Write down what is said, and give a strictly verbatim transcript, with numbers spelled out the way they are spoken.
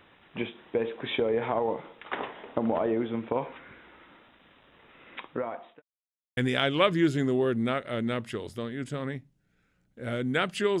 just basically show you how and what I use them for. Right. And the, I love using the word nu uh, nuptials, don't you, Tony? Uh, nuptials